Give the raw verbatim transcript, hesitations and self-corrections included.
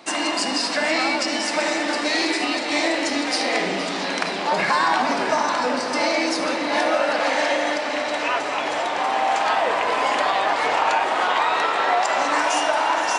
Seems as strange as when the days begin to change, but how we thought those days would never end.